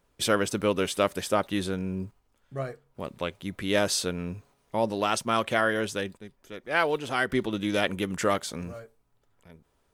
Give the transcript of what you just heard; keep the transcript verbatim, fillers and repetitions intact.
service to build their stuff. They stopped using right what like U P S and all the last mile carriers. They, they said, yeah, we'll just hire people to do that and give them trucks and. Right.